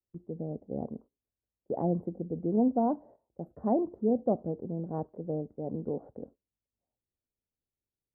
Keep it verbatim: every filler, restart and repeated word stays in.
gewählt werden. Die einzige Bedingung war, dass kein Tier doppelt in den Rat gewählt werden durfte.